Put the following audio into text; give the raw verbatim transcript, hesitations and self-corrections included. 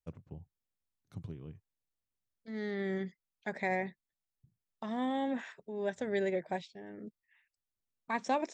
acceptable completely. Mm, okay. Um, ooh, that's a really good question. I thought